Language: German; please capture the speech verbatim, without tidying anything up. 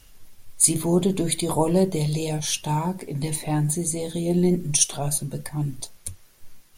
Sie wurde durch die Rolle der Lea Stark in der Fernsehserie "Lindenstraße" bekannt.